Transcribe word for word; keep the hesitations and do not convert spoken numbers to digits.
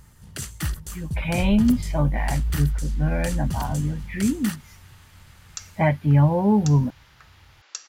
You came so that you could learn about your dreams, said the old woman.